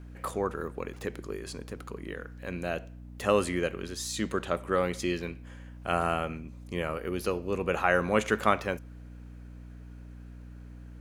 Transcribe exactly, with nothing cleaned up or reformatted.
a quarter of what it typically is in a typical year. And that tells you that it was a super tough growing season. Um, you know, it was a little bit higher moisture content.